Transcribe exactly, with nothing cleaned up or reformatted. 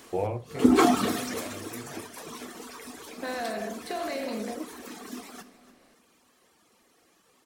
của